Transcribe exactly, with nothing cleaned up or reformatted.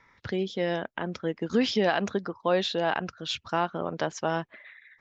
Gespräche, andere Gerüche, andere Geräusche, andere Sprache und das war